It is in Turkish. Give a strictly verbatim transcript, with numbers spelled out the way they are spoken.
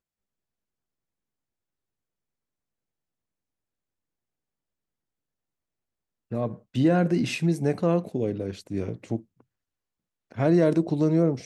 Ya bir yerde işimiz ne kadar kolaylaştı ya. Çok her yerde kullanıyorum